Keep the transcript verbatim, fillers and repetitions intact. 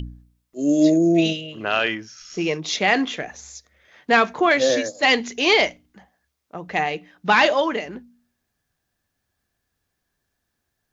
Ooh, to be nice. the Enchantress. Now, of course, yeah. she's sent in, okay, by Odin